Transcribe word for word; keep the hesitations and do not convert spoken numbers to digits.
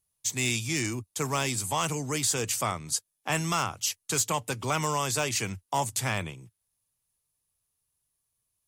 near you to raise vital research funds and march to stop the glamorisation of tanning.